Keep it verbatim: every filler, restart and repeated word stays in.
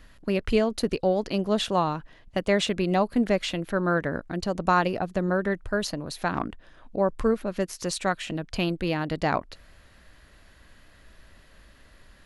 We appealed to the Old English law that there should be no conviction for murder until the body of the murdered person was found, or proof of its destruction obtained beyond a doubt.